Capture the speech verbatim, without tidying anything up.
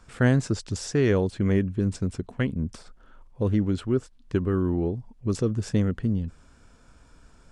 Francis de Sales, who made Vincent's acquaintance while he was with de Bérulle, was of the same opinion.